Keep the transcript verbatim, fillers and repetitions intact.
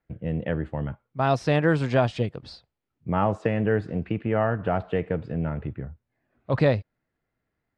in every format. Miles Sanders or Josh Jacobs? Miles Sanders in P P R, Josh Jacobs in non-P P R. Okay.